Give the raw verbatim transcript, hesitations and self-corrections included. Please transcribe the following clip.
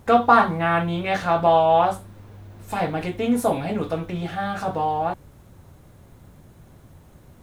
ก็ปั่นงานนี้ไงคะบอสฝ่ายมาร์เก็ตติ้งส่งให้หนูตอนตีห้าค่ะบอส